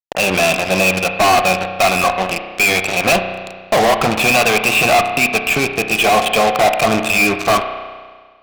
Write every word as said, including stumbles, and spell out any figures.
Amen. In the name of the Father, the Son, and the Holy Spirit. Amen. Well, welcome to another edition of Seek the Truth. This is your host, Joel Kraft, coming to you from